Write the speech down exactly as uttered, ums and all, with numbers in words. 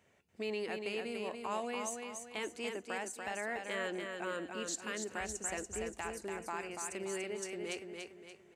Meaning, Meaning a baby, a baby will always, always empty the breast, the breast better, better, and, and um, each time um, the breast is empty, that's when your body is stimulated to make